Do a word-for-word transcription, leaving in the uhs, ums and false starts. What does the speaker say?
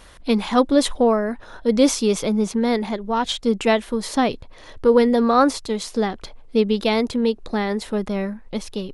In helpless horror, Odysseus and his men had watched the dreadful sight, but when the monsters slept, they began to make plans for their escape.